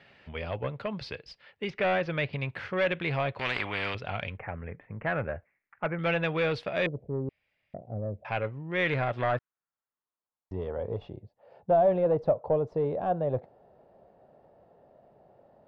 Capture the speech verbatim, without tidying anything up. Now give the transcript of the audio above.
We are One Composites. These guys are making incredibly high quality wheels out in Kamloops in Canada. I've been running their wheels for over two years and they've had a really hard life. Zero issues. Not only are they top quality and they look